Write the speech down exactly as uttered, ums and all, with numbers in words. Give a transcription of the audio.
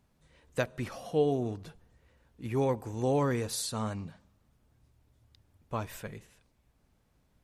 that behold your glorious Son by faith.